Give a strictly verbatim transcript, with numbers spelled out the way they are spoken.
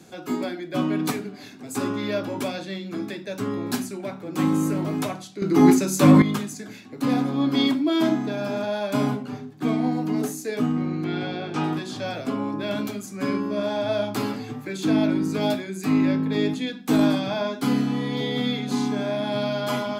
Tu vai me dar perdido, mas sei que é bobagem. Não tem teto com isso, a conexão, a parte, tudo isso é só o início. Eu quero me mandar com você pro mar, deixar a onda nos levar, fechar os olhos e acreditar. Deixa